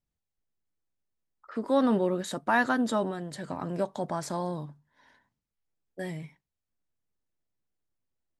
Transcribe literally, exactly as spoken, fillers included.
그거는 모르겠어요. 빨간 점은 제가 안 겪어봐서. 네.